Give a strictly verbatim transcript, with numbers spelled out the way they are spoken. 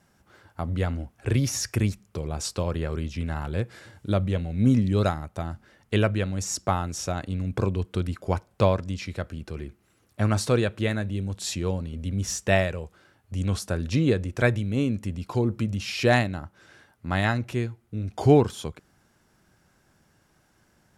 Abbiamo riscritto la storia originale, l'abbiamo migliorata e l'abbiamo espansa in un prodotto di quattordici capitoli. È una storia piena di emozioni, di mistero, di nostalgia, di tradimenti, di colpi di scena, ma è anche un corso